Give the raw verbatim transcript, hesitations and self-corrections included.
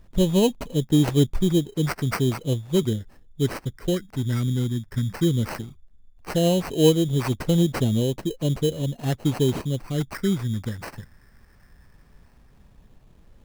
provoked at these repeated instances of vigor, which the court denominated contumacy. Charles ordered his Attorney General to enter an accusation of high treason against him.